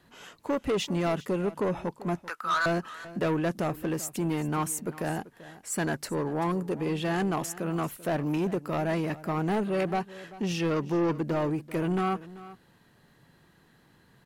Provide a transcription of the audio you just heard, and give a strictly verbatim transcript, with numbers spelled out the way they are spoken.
کو پیشنیار کرد که حکومت دکاره دولت فلسطین ناس بکه. سناتور وانگ دبیجه ناس کرنا فرمی دکاره یکانه ریبه جبو بداوی کرنا